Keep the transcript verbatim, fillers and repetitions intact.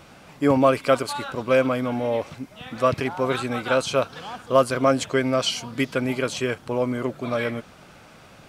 Imamo malih kadrovskih problema, imamo dva, tri povređena igrača. Lazar Mandić koji je naš bitan igrač je polomio ruku na jednoj